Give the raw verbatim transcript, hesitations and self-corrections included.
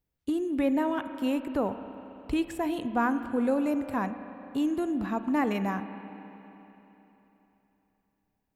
ᱤᱧ ᱵᱮᱱᱟᱣᱟᱜ ᱠᱮᱠ ᱫᱚ ᱴᱷᱤᱠ ᱥᱟᱺᱦᱤᱡ ᱵᱟᱝ ᱯᱷᱩᱞᱟᱹᱣ ᱞᱮᱱᱠᱷᱟᱱ ᱤᱧ ᱫᱩᱧ ᱵᱷᱟᱵᱽᱱᱟ ᱞᱮᱱᱟ ᱾